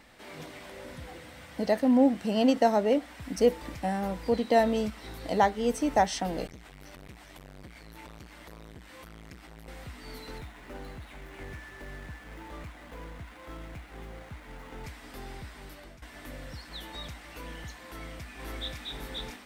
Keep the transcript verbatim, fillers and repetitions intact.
এটাকে মুখ ভেঙে নিতে হবে যে পটিটা আমি লাগিয়েছি তার সঙ্গে।